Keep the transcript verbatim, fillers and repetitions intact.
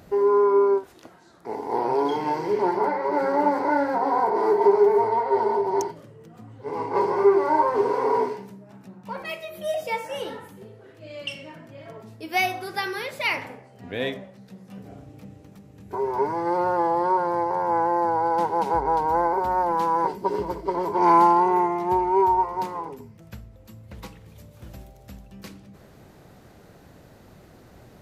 Como é difícil assim? E veio do tamanho certo. Veio.